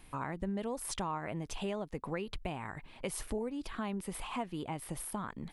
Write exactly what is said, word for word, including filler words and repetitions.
The middle star in the tail of the Great Bear is forty times as heavy as the Sun.